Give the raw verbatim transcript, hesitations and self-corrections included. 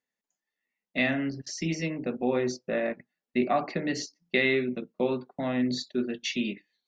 And, seizing the boy's bag, the alchemist gave the gold coins to the chief.